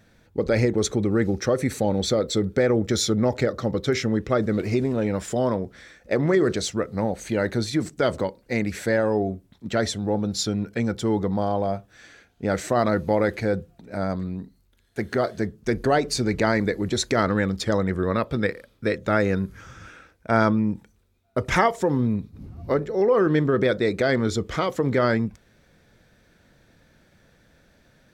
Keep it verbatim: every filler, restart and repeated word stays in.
what they had was called the Regal Trophy Final. So it's a battle, just a knockout competition. We played them at Headingley in a final, and we were just written off, you know, because they've got Andy Farrell, Jason Robinson, Inga Tuagamala, you know, Frano Bodica, um, the, the the greats of the game that were just going around and telling everyone up in that, that day. And um, apart from, all I remember about that game is apart from going,